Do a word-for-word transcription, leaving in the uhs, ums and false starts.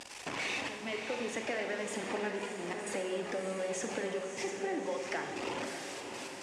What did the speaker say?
El médico dice que debe de ser por la vitamina C y todo eso, pero yo creo que es por el vodka.